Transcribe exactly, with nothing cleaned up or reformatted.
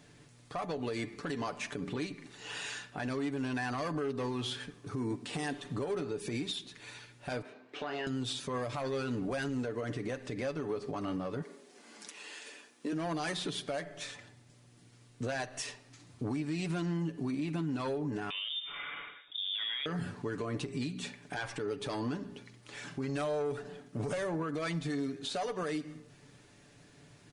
probably pretty much complete. I know even in Ann Arbor, those who can't go to the feast have plans for how and when they're going to get together with one another. You know, and I suspect that we've even, we even know now we're going to eat after Atonement. We know where we're going to celebrate